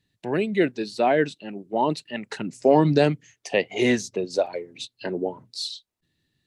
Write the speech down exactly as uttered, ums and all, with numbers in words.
bring your desires and wants and conform them to his desires and wants.